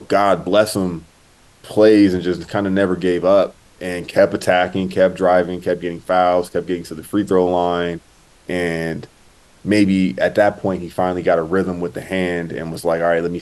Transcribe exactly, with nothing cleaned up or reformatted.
God bless him, plays and just kind of never gave up and kept attacking, kept driving, kept getting fouls, kept getting to the free throw line. And maybe at that point he finally got a rhythm with the hand and was like, all right, let me